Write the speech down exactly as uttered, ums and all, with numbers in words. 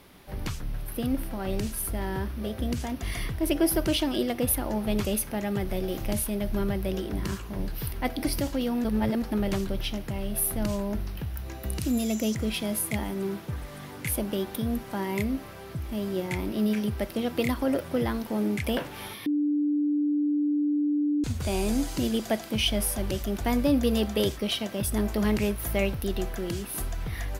tin foil sa baking pan. Kasi gusto ko siyang ilagay sa oven guys para madali. Kasi nagmamadali na ako. At gusto ko yung malambot na malambot siya guys. So, inilagay ko siya sa ano, sa baking pan. Ayan. Inilipat ko siya. Pinakulo ko lang konti. Then, nilipat ko siya sa baking pan. Then, binibake ko siya guys ng two hundred thirty degrees.